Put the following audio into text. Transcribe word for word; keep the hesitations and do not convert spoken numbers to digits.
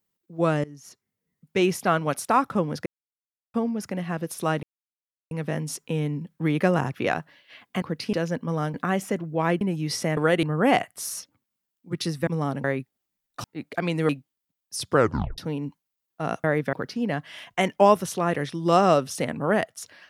was based on what Stockholm was going to Stockholm was going to have its sliding events in Riga, Latvia, and Cortina doesn't Milan. I said, why didn't you send already Moritz, which is very Milan, very, I mean, there were spread between uh, very, very Cortina, and all the sliders love San Moritz.